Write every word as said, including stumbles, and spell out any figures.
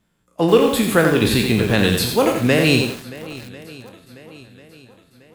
A little too friendly to seek independence, one of many